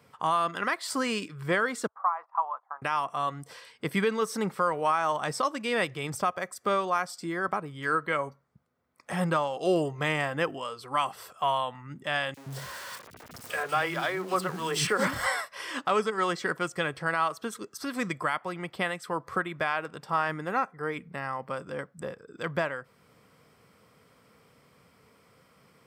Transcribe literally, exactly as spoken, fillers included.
Um, and I'm actually very surprised how well it turned out. Um, if you've been listening for a while, I saw the game at GameStop Expo last year, about a year ago. And, uh, oh man, it was rough. Um, and, and I, I wasn't really sure. I wasn't really sure if it was going to turn out. Specifically, specifically, the grappling mechanics were pretty bad at the time, and they're not great now, but they're, they're, they're better.